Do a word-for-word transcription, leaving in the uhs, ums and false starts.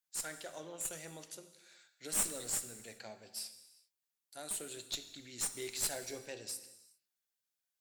Sanki Alonso Hamilton Russell arasında bir rekabetten söz edecek gibiyiz. Belki Sergio Perez'di.